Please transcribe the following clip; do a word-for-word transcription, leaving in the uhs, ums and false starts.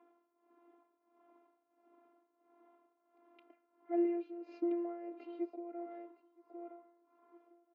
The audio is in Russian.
Олежа снимает Егорова.